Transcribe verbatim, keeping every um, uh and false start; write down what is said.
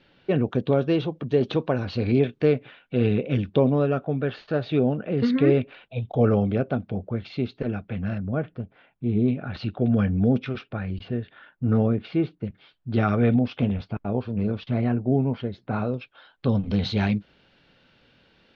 En lo que tú has de eso, de hecho, para seguirte eh, el tono de la conversación, es Ujú. que en Colombia tampoco existe la pena de muerte y así como en muchos países no existe. Ya vemos que en Estados Unidos sí hay algunos estados donde se ha